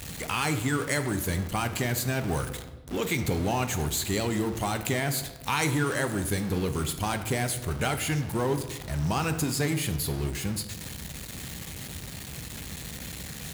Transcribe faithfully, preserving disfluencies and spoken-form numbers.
I Hear Everything Podcast Network. Looking to launch or scale your podcast? I Hear Everything delivers podcast production, growth, and monetization solutions